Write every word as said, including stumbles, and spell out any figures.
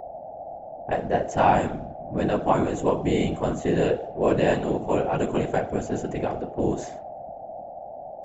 At that time, when appointments were being considered, were there no other qualified persons to take up the post?